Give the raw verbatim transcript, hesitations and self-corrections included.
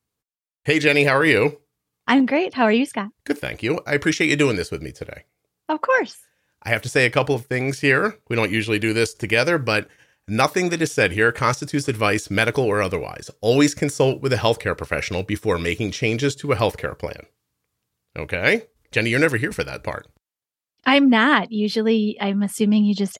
Hey, Jenny, how are you? I'm great. How are you, Scott? Good, thank you. I appreciate you doing this with me today. Of course. I have to say a couple of things here. We don't usually do this together, but nothing that is said here constitutes advice, medical or otherwise. Always consult with a healthcare professional before making changes to a healthcare plan. Okay? Jenny, you're never here for that part. I'm not. Usually, I'm assuming you just